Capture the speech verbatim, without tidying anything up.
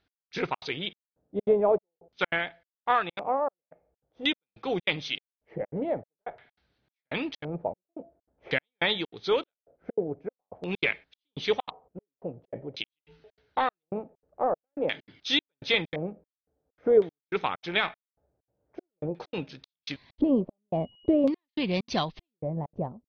执法随意。意见要求在二零二二年基本构建起全面覆盖、全程防控、全员有责的税务执法风险信息化内控监督体系。二零二三年基本建成税务执法质量智能控制体系。另一方面，对纳税人、缴费人来讲，